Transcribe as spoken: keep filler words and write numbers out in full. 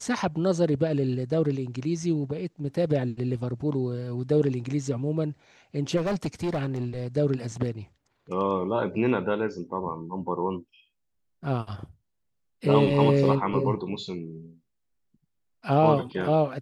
سحب نظري بقى للدوري الانجليزي، وبقيت متابع لليفربول و- والدوري الانجليزي عموما. انشغلت كتير عن الدوري الاسباني. اه لا، ابننا ده لازم طبعا نمبر واحد. اه لا، ومحمد صلاح اه عمل برضو موسم اه خارق يعني. اه